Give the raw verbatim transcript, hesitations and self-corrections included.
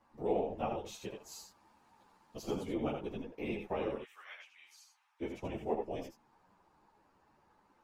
Roll knowledge tickets. Since we went with an A priority for attributes, we have twenty-four points.